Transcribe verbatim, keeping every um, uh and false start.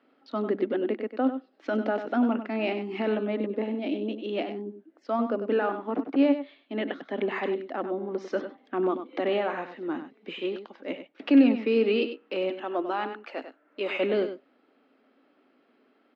soonka dib aan dhigto santaas dhan markaan aan hel meel baahnya ini iyo soonka bilow hortiye inay dhakhtar la xiriirto ama umulsa ama daryeel caafimaad bixiyo qof eh kaliin fiiri ee ramadaanka iyo xilliga